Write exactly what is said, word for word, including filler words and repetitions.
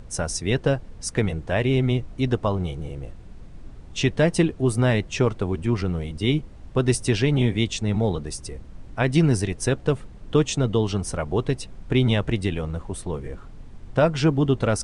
со света с комментариями и дополнениями. Читатель узнает чертову дюжину идей по достижению вечной молодости. Один из рецептов точно должен сработать при неопределенных условиях. Также будут рассказаны